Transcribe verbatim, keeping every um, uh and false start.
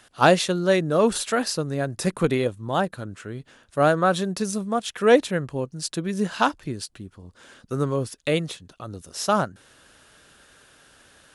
I shall lay no stress on the antiquity of my country, for I imagine 'tis of much greater importance to be the happiest people than the most ancient under the sun.